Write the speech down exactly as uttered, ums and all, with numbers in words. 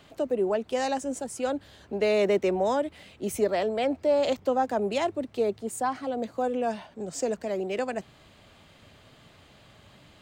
pero igual queda la sensación de, de temor y si realmente esto va a cambiar, porque quizás a lo mejor los, no sé, los carabineros van a